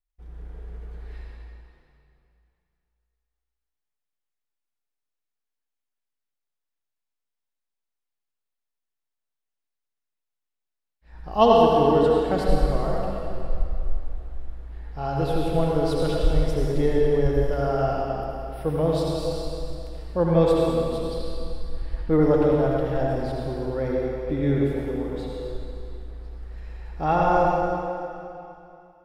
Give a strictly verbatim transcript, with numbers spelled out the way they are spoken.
All of the doors are custom carved. Uh, this was one of the special things they did with uh, Formosas, or most Formosas. We were lucky enough to have these great, beautiful doors. Uh,